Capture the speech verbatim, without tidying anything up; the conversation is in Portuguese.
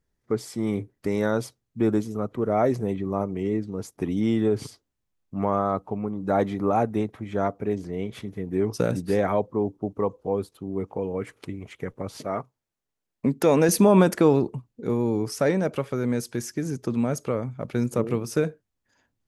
Tipo assim, tem as belezas naturais, né, de lá mesmo, as trilhas, uma comunidade lá dentro já presente, entendeu? Certo. Ideal pro, pro propósito ecológico que a gente quer passar. Então, nesse momento que eu, eu saí, né, para fazer minhas pesquisas e tudo mais, para apresentar para Sim. você,